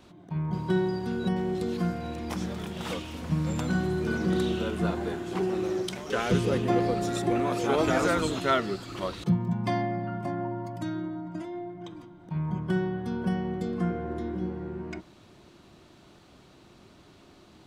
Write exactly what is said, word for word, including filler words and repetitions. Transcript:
که هر روز اگه بخواد چیز کنه شما میزن زودتر بیاد تو کار.